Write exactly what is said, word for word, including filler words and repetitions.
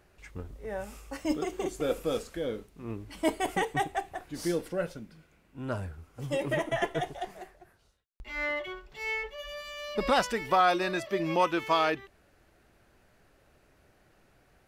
Yeah. But it's their first go. Mm. Do you feel threatened? No. The plastic violin is being modified